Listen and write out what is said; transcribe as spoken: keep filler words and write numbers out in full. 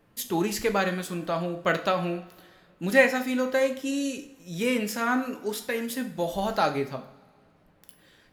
Stories के बारे में सुनता हूँ, पढ़ता हूँ, मुझे ऐसा फील होता है कि ये इंसान उस टाइम से बहुत आगे था।